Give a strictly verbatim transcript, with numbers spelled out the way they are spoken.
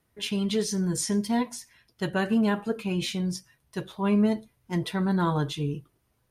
changes in the syntax, debugging applications, deployment, and terminology.